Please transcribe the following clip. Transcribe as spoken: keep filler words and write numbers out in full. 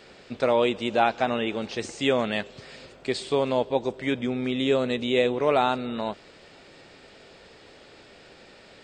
Introiti da canone di concessione, che sono poco più di un milione di euro l'anno.